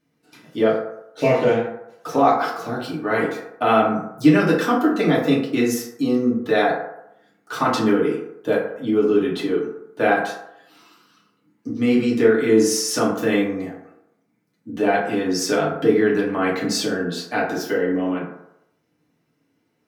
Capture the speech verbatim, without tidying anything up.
Yep. Clark Clark Clarky, right. Um, you know, the comfort thing I think is in that continuity that you alluded to, that maybe there is something that is uh, bigger than my concerns at this very moment.